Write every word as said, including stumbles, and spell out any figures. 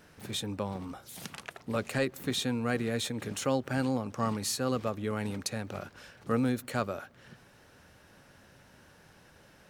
Fission bomb. Locate fission radiation control panel on primary cell above uranium tamper. Remove cover.